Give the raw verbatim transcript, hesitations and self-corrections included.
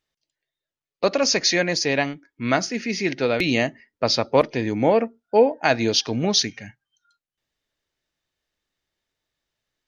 Otras secciones eran "Más difícil todavía", "Pasaporte de humor" o "Adiós con música".